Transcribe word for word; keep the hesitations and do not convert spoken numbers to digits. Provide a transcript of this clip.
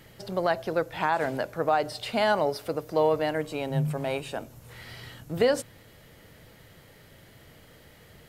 A molecular pattern that provides channels for the flow of energy and information. This